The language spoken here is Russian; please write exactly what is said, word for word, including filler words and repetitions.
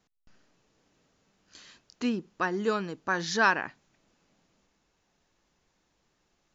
ты паленый пожара